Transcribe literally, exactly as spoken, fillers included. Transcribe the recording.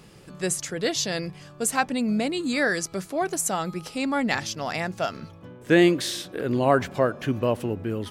This tradition was happening many years before the song became our national anthem. Thanks in large part to Buffalo Bills